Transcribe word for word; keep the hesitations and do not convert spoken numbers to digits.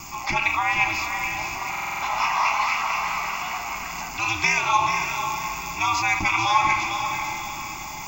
Cut the grass. Do the deal though. You know what I'm saying? Cut the mortgage.